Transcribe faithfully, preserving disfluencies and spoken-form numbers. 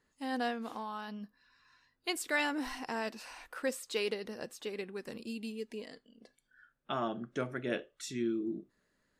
And I'm on Instagram at Chris Jaded. That's Jaded with an E D at the end. Um, don't forget to